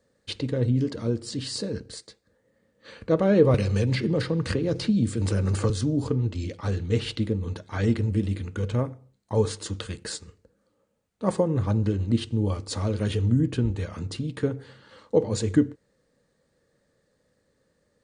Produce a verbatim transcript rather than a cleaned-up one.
wichtiger hielt als sich selbst. Dabei war der Mensch immer schon kreativ in seinen Versuchen, die allmächtigen und eigenwilligen Götter auszutricksen. Davon handeln nicht nur zahlreiche Mythen der Antike, ob aus Ägypten